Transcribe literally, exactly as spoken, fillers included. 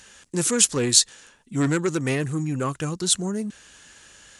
In the first place, you remember the man whom you knocked out this morning?